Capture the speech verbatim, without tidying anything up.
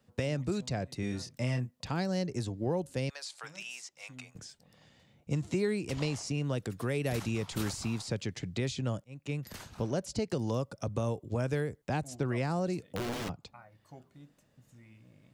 bamboo tattoos, and Thailand is world famous for these inkings. In theory, it may seem like a great idea to receive such a traditional inking, but let's take a look about whether that's the reality or not. I copied the